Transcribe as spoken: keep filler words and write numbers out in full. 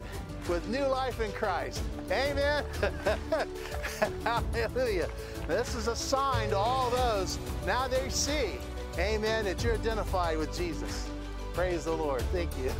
with new life in Christ. Amen. Hallelujah. This is a sign to all those. Now they see, amen, that you're identified with Jesus. Praise the Lord. Thank you.